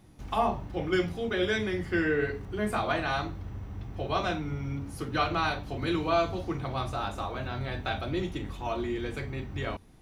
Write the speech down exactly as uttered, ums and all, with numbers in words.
อ๋อผมลืมพูดไปเรื่องนึงคือเรื่องสระว่ายน้ำผมว่ามันสุดยอดมากผมไม่รู้ว่าพวกคุณทำความสะอาดสระว่ายน้ำไงแต่มันไม่มีกลิ่นคลอรีนเลยสักนิดเดียว